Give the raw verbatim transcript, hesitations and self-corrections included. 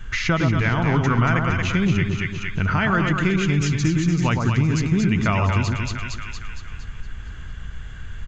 shutting down or dramatically changing, and higher education institutions like Virginia's community colleges